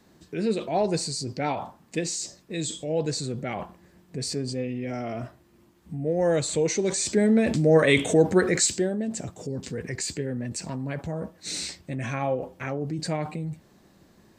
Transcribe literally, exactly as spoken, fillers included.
This is all this is about. This is all this is about. This is a uh, more a social experiment, more a corporate experiment, a corporate experiment on my part, and how I will be talking.